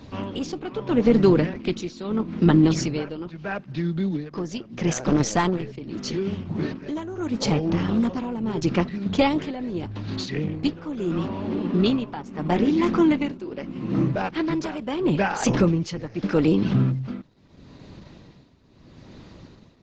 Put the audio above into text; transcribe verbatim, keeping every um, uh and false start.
E soprattutto le verdure, che ci sono, ma non si vedono. Così crescono sani e felici. La loro ricetta ha una parola magica, che è anche la mia. Piccolini, mini pasta Barilla con le verdure. A mangiare bene si comincia da piccolini.